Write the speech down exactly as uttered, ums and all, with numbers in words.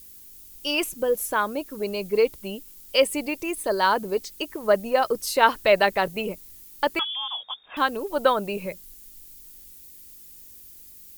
ਇਸ balsamic vinaigrette ਦੀ ਐੱਸਿਡਿਟੀ salad ਵਿੱਚ ਇੱਕ ਵਧੀਆ ਉਤਸ਼ਾਹ ਪੈਦਾ ਕਰਦੀ ਹੈ ਅਤੇ ਨੂੰ ਵਧਾਉਂਦੀ ਹੈ।